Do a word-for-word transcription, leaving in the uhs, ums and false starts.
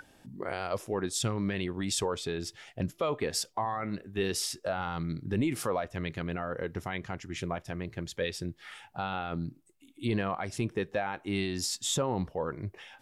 uh, afforded so many resources and focus on this, um, the need for lifetime income in our defined contribution lifetime income space. And, um, you know, I think that that is so important.